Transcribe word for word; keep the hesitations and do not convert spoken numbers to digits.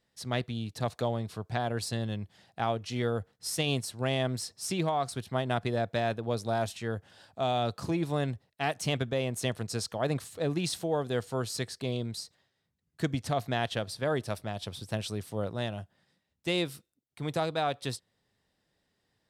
This might be tough going for Patterson and Algier. Saints, Rams, Seahawks, which might not be that bad. That was last year. Uh, Cleveland, at Tampa Bay, and San Francisco. I think f- at least four of their first six games could be tough matchups, very tough matchups potentially for Atlanta. Dave, can we talk about just